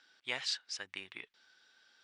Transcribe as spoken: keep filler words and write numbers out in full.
"Yes," said the Idiot.